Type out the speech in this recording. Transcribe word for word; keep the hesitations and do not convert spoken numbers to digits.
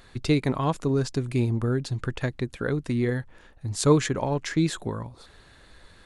be taken off the list of game birds and protected throughout the year, and so should all tree squirrels.